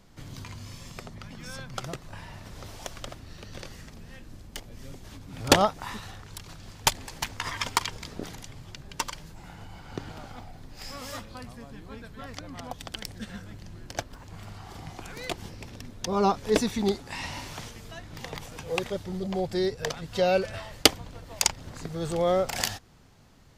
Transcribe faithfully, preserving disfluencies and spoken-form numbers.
Ja. Voilà, et c'est fini. On est prêt pour le mode montée avec les cales, si besoin.